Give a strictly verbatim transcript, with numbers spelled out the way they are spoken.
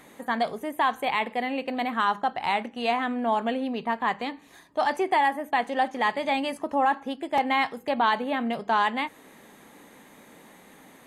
पसंद है उस हिसाब से ऐड करें, लेकिन मैंने हाफ कप ऐड किया है। हम नॉर्मल ही मीठा खाते हैं। तो अच्छी तरह से स्पैचुला चलाते जाएंगे, इसको थोड़ा थिक करना है, उसके बाद ही हमने उतारना है।